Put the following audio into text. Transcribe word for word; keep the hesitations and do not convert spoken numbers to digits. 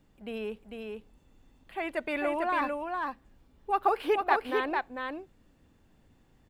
ดีดีใครจะไปรู้ล่ะว่าเขาคิดแบบนั้นแบบนั้น